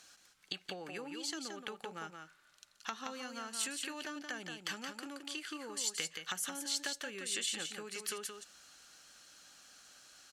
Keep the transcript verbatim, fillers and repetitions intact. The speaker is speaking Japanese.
一方、容疑者の男が母親が宗教団体に多額の寄付をして破産したという趣旨の供述を